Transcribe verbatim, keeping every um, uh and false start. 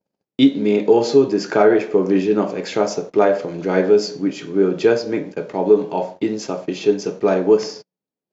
It may also discourage provision of extra supply from drivers, which will just make the problem of insufficient supply worse.